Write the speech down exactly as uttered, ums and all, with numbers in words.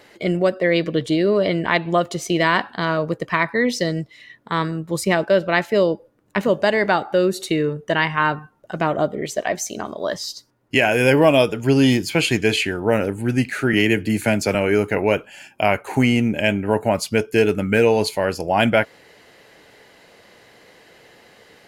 and what they're able to do. And I'd love to see that uh, with the Packers, and um, we'll see how it goes. But I feel I feel better about those two than I have about others that I've seen on the list. Yeah, they run a really, especially this year, run a really creative defense. I know you look at what uh, Queen and Roquan Smith did in the middle as far as the linebacker.